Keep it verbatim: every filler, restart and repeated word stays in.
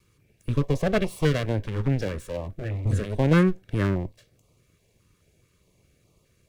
이것도 서버리스라는 또 요금제가 있어요. 네. 그래서 이거는 그냥